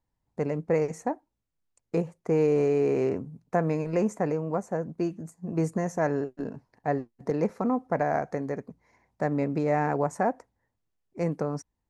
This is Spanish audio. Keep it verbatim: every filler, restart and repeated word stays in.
de la empresa. Este, también le instalé un WhatsApp Bus- Business al, al teléfono para atender también vía WhatsApp.